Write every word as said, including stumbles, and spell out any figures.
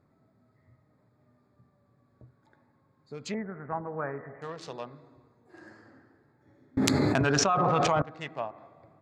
So Jesus is on the way to Jerusalem, and the disciples are trying to keep up.